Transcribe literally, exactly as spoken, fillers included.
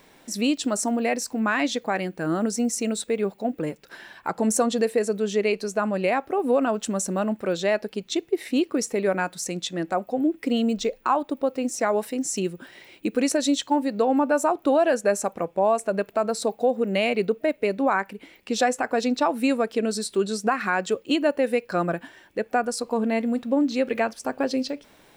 As vítimas são mulheres com mais de quarenta anos e ensino superior completo. A Comissão de Defesa dos Direitos da Mulher aprovou na última semana um projeto que tipifica o estelionato sentimental como um crime de alto potencial ofensivo. E por isso a gente convidou uma das autoras dessa proposta, a deputada Socorro Neri, do P P do Acre, que já está com a gente ao vivo aqui nos estúdios da rádio e da T V Câmara. Deputada Socorro Neri, muito bom dia, obrigada por estar com a gente aqui.